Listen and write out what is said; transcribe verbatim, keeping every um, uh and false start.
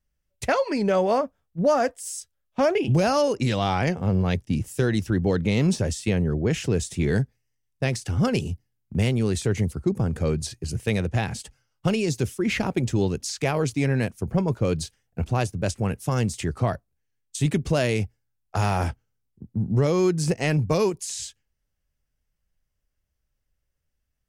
Tell me, Noah, what's honey? Well, Eli, unlike the thirty-three board games I see on your wish list here, thanks to Honey, manually searching for coupon codes is a thing of the past. Honey is the free shopping tool that scours the internet for promo codes and applies the best one it finds to your cart. So you could play uh, Roads and Boats